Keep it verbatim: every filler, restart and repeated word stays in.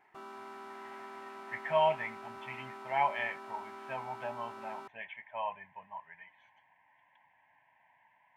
Recording continues throughout April with several demos and outtakes recorded but not released.